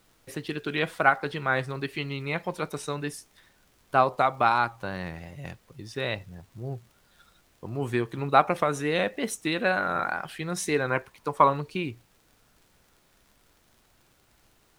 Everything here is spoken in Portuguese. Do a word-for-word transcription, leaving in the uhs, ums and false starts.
essa diretoria é fraca demais, não define nem a contratação desse tal Tabata. É, pois é, né? Vamos, vamos ver. O que não dá para fazer é besteira financeira, né? Porque estão falando que